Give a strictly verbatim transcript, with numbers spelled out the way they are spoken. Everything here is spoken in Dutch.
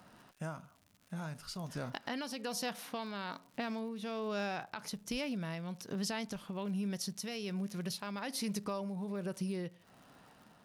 Ja, ja, interessant, ja. En als ik dan zeg van, uh, ja, maar hoezo uh, accepteer je mij? Want we zijn toch gewoon hier met z'n tweeën. Moeten we er samen uit zien te komen hoe we dat hier